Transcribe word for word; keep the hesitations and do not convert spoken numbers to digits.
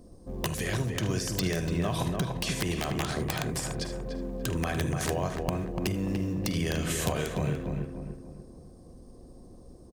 Und während du es dir noch bequemer machen kannst, du meinen Worten in dir folgen.